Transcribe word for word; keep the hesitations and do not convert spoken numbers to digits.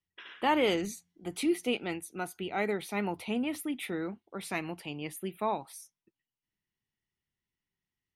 That is, the two statements must be either simultaneously true or simultaneously false.